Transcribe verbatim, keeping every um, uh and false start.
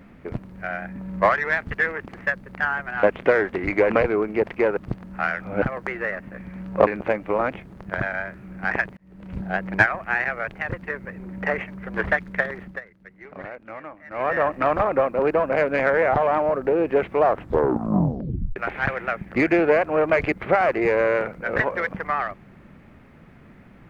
Uh, all you have to do is to set the time and I'll... That's Thursday. You guys, maybe we can get together. I, I will be there, sir. Well, anything for lunch? Uh, I had... Uh, no, I have a tentative invitation from the Secretary of State, but you... All right, no, no, no, I don't, no, no, don't, we don't have any hurry. All I want to do is just philosophy. I would love to. You do that and we'll make it Friday. Uh, let's do it tomorrow.